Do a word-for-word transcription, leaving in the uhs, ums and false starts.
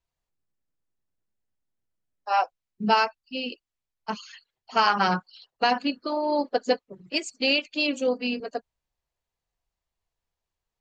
बा, बाकी हाँ हाँ, बाकी तो मतलब इस डेट की जो भी मतलब